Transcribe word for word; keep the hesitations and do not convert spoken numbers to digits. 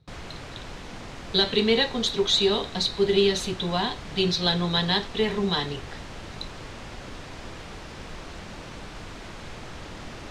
La primera construcció es podria situar dins l'anomenat preromànic.